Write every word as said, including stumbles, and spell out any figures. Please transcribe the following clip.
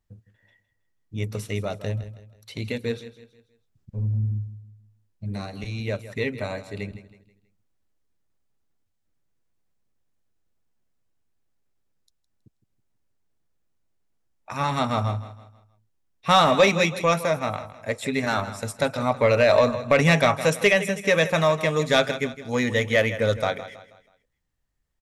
ये तो सही बात है। ठीक है फिर। हम्म, मनाली या फिर दार्जिलिंग। हाँ हाँ हाँ हाँ हाँ, वही वही थोड़ा सा, हाँ एक्चुअली हाँ, सस्ता कहाँ पड़ रहा है और बढ़िया कहाँ, सस्ते का सेंस क्या, वैसा ना हो कि हम लोग जा करके वही हो जाए कि यार ये गलत आ गए।